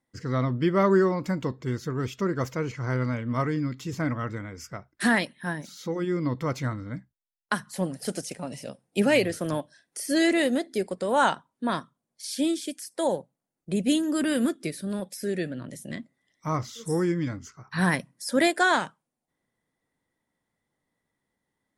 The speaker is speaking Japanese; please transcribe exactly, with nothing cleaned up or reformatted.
ですけど、あのビバーグ用のテントってそれがひとりかふたりしか入らない丸いの小さいのがあるじゃないですか。はいはい。そういうのとは違うんですね。あ、そうね、ちょっと違うんですよ。いわゆるそのツールームっていうことは、まあ寝室とリビングルームっていうそのツールームなんですね。ああ、そういう意味なんですか。はい。それが